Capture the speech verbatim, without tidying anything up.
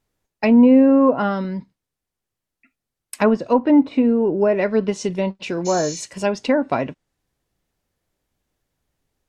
I knew um, I was open to whatever this adventure was because I was terrified.